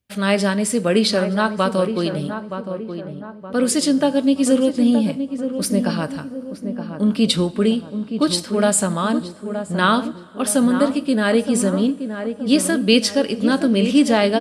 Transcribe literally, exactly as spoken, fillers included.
दफनाए जाने से बड़ी शर्मनाक बात और कोई नहीं, पर उसे चिंता करने की जरूरत नहीं है। उसने कहा था। उनकी झोपड़ी, कुछ थोड़ा सामान, नाव और समंदर के किनारे की जमीन, ये सब बेचकर इतना तो मिल ही जाएगा